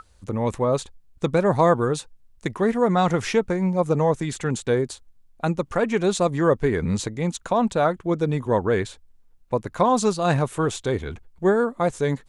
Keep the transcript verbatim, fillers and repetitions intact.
the Northwest, the better harbors, the greater amount of shipping of the northeastern states, and the prejudice of Europeans against contact with the Negro race. But the causes I have first stated were, I think,